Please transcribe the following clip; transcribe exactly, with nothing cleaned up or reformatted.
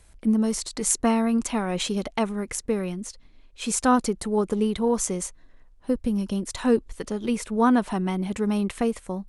In the most despairing terror she had ever experienced, she started toward the lead horses, hoping against hope that at least one of her men had remained faithful.